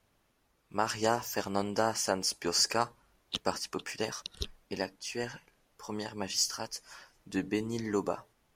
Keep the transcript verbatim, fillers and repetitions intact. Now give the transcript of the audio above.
María Fernanda Sanz Biosca, du Parti populaire, est l'actuelle première magistrate de Benilloba.